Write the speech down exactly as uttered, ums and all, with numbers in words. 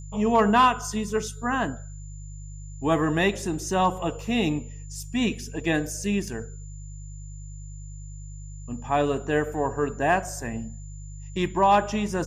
you are not Caesar's friend. Whoever makes himself a king speaks against Caesar." When Pilate therefore heard that saying, he brought Jesus